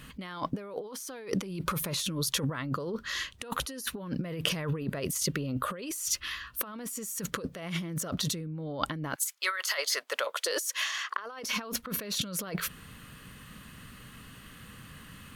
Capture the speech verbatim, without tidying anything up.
Now, there are also the professionals to wrangle. Doctors want Medicare rebates to be increased. Pharmacists have put their hands up to do more, and that's irritated the doctors. Allied health professionals like